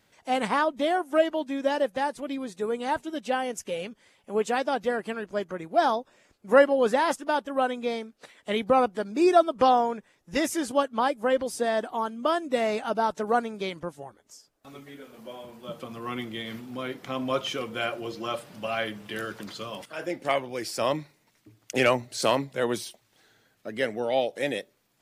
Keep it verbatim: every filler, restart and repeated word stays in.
And how dare Vrabel do that if that's what he was doing after the Giants game, in which I thought Derrick Henry played pretty well. Vrabel was asked about the running game, and he brought up the meat on the bone. This is what Mike Vrabel said on Monday about the running game performance. On the meat on the bone left on the running game, Mike, how much of that was left by Derrick himself? I think probably some. You know, some. There was, again, we're all in it.